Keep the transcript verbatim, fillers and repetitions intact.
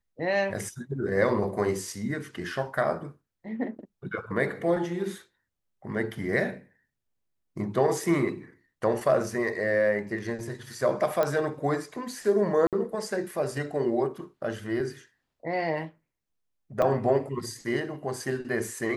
É, Essa, é, eu não conhecia, fiquei chocado. Olha, como é que pode isso? Como é que é? Então, assim, estão fazendo, a inteligência artificial está fazendo coisas que um ser humano não consegue fazer com o outro, às vezes. é. Dar um bom conselho, um conselho decente.